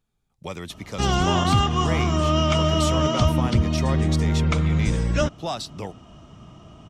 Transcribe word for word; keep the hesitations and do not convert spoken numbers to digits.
Whether it's because of cost, range, or concern about finding a charging station when you need it. Plus, the